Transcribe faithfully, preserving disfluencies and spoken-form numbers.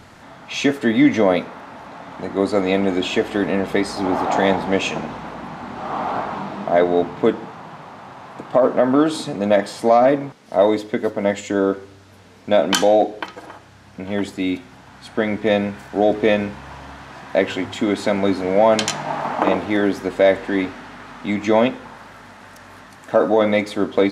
shifter U-joint that goes on the end of the shifter and interfaces with the transmission. I will put the part numbers in the next slide. I always pick up an extra nut and bolt, and here's the spring pin, roll pin, actually two assemblies in one, and here's the factory U-joint. Cartboy makes a replacement